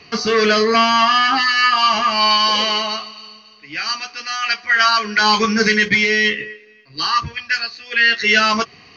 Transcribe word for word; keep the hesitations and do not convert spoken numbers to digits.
റസൂലല്ലാഹ് ഖിയാമത്ത് നാൾ എപ്പോഴാ ഉണ്ടാകുന്നത് നബിയേ? അല്ലാഹുവിന്റെ റസൂലേ, ഖിയാമത്ത്